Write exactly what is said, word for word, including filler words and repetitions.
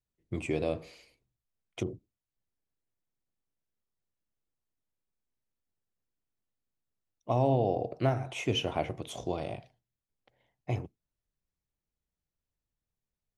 你觉得就哦，那确实还是不错哎。哎，